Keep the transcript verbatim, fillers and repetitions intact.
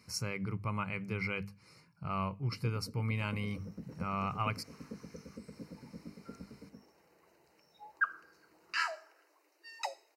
se grupa má ef dé žet, uh, už teda spomínaný uh, Alex.